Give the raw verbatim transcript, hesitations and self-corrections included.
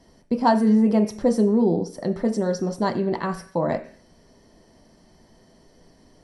because it is against prison rules, and prisoners must not even ask for it.